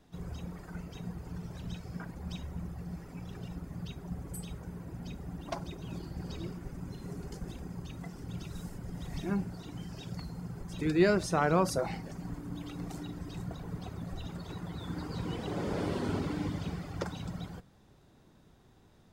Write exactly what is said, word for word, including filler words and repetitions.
And let's do the other side also.